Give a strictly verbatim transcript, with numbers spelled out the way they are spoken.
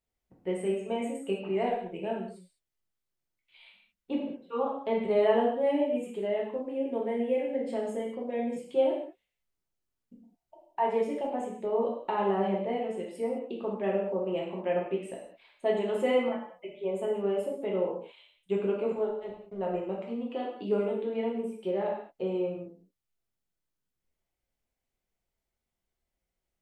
de seis meses que cuidar, digamos. Y pues yo entré a las nueve, ni siquiera había comido, no me dieron el chance de comer ni siquiera. Ayer se capacitó a la gente de recepción y compraron comida, compraron pizza. O sea, yo no sé de, ma- de quién salió eso, pero yo creo que fue en la misma clínica y hoy no tuvieron ni siquiera, em,